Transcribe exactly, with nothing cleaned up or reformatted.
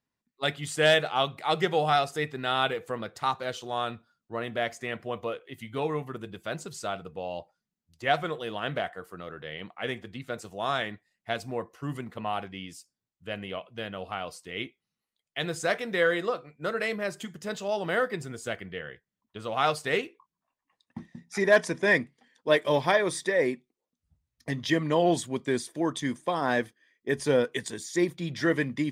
like you said, I'll I'll give Ohio State the nod from a top echelon running back standpoint. But if you go over to the defensive side of the ball, definitely linebacker for Notre Dame. I think the defensive line has more proven commodities than the than Ohio State. And the secondary, look, Notre Dame has two potential All-Americans in the secondary. Does Ohio State? See, that's the thing. Like Ohio State and Jim Knowles with this four two five, it's a it's a safety-driven defense.